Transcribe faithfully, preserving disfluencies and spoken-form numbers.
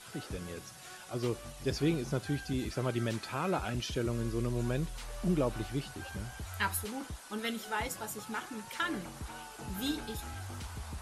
mache ich denn jetzt? Also deswegen ist natürlich die, ich sag mal, die mentale Einstellung in so einem Moment unglaublich wichtig. Ne? Absolut. Und wenn ich weiß, was ich machen kann, wie ich